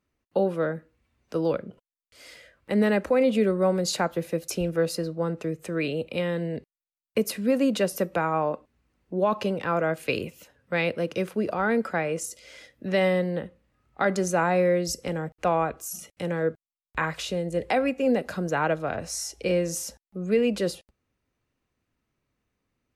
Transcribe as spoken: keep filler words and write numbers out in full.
over the Lord. And then I pointed you to Romans chapter fifteen, verses one through three. And it's really just about walking out our faith, right? Like if we are in Christ, then our desires and our thoughts and our actions and everything that comes out of us is really just